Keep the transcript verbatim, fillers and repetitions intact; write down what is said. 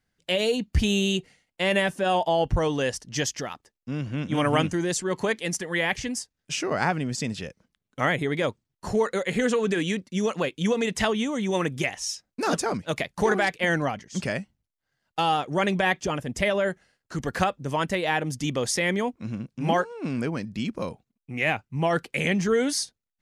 A P N F L All-Pro list just dropped. Mm-hmm, you want to mm-hmm. run through this real quick? Instant reactions? Sure. I haven't even seen it yet. All right, here we go. Quarter, here's what we'll do. You you want wait, you want me to tell you or you want me to guess? No, tell me. Okay. Quarterback, Aaron Rodgers. Okay. Uh, running back, Jonathan Taylor. Cooper Kupp, Devontae Adams, Deebo Samuel. Mm-hmm. Mark. Mm, they went Deebo. Yeah. Mark Andrews.